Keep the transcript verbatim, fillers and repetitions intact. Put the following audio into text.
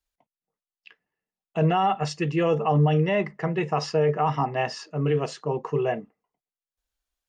Yna astudiodd Almaeneg, Cymdeithaseg a Hanes ym Mhrifysgol Cwlen.